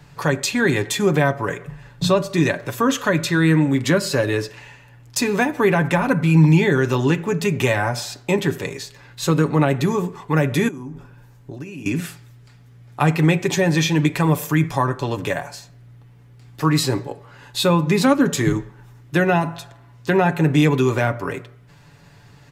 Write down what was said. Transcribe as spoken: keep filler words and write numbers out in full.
criteria to evaporate. So let's do that. The first criterion we've just said is, to evaporate, I've got to be near the liquid to gas interface so that when I do, when I do leave, I can make the transition and become a free particle of gas. Pretty simple. So these other two, they're not, they're not going to be able to evaporate.